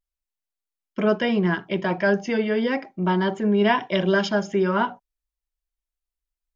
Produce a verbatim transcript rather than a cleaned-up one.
Proteina eta kaltzio ioiak banatzen dira erlaxazioa